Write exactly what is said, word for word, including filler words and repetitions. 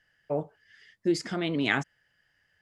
who's coming to me asking